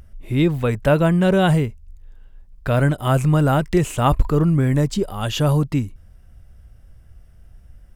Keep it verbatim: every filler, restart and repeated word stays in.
हे वैताग आणणारं आहे, कारण आज मला ते साफ करून मिळण्याची आशा होती.